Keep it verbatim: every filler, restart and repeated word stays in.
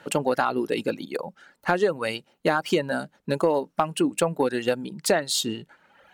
中国大陆的一个理由。他认为鸦片呢能够帮助中国的人民暂时